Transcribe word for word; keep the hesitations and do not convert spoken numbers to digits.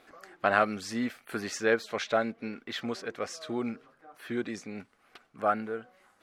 Wann haben Sie für sich selbst verstanden, ich muss etwas tun für diesen Wandel?